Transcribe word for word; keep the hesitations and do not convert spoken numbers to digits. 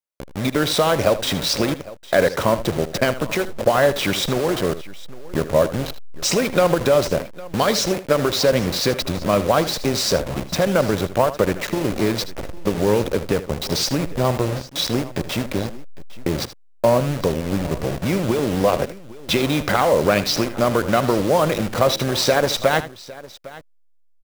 Either side helps you sleep at a comfortable temperature, quiets your snores or your partner's. Sleep Number does that. My Sleep Number setting is sixty. My wife's is seventy. Ten numbers apart, but it truly is the world of difference. The Sleep Number sleep that you get is unbelievable. You will love it. J D Power ranks Sleep Number number one in customer satisfaction.